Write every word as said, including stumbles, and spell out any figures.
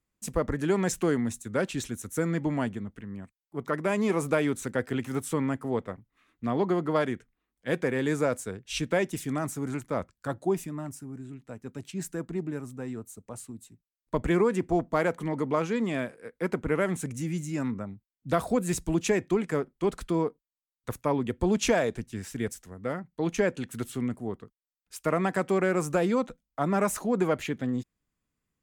по определенной стоимости, да, числятся ценные бумаги, например. Вот когда они раздаются как ликвидационная квота, налоговый говорит, это реализация, считайте финансовый результат. Какой финансовый результат? Это чистая прибыль раздается, по сути. По природе, по порядку налогообложения, это приравнивается к дивидендам. Доход здесь получает только тот, кто, тавтология, получает эти средства, да, получает ликвидационную квоту. Сторона, которая раздает, она расходы вообще-то не